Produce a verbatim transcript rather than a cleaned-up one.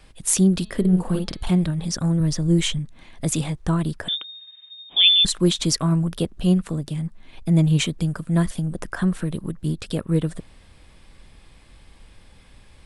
It seemed he couldn't quite depend on his own resolution, as he had thought he could. He just wished his arm would get painful again, and then he should think of nothing but the comfort it would be to get rid of the